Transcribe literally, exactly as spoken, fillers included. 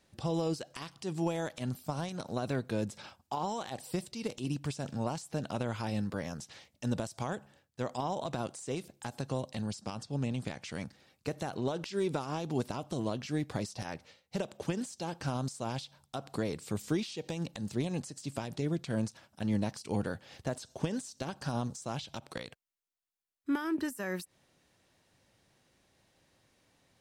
polos, activewear, and fine leather goods, all at fifty to eighty percent less than other high-end brands. And the best part? They're all about safe, ethical, and responsible manufacturing. Get that luxury vibe without the luxury price tag. Hit up quince.com slash upgrade for free shipping and three sixty-five day returns on your next order. That's quince.com slash upgrade. Mom deserves...